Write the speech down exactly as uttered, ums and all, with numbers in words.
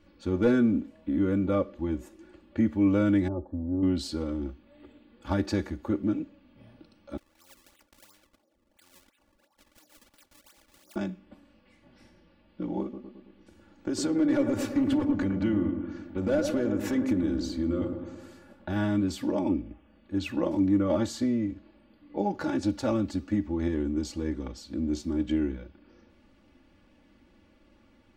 So then you end up with people learning how to use uh, high-tech equipment. And there's so many other things one can do, but that's where the thinking is, you know. And it's wrong. It's wrong. You know, I see all kinds of talented people here in this Lagos, in this Nigeria.